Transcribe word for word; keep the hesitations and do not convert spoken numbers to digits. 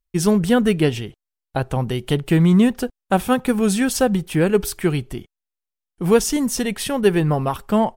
horizon bien dégagé. Attendez quelques minutes afin que vos yeux s'habituent à l'obscurité. Voici une sélection d'événements marquants